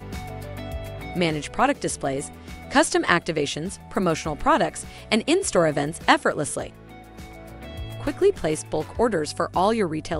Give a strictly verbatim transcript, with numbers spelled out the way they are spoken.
Manage product displays, custom activations, promotional products, and in-store events effortlessly. Quickly place bulk orders for all your retail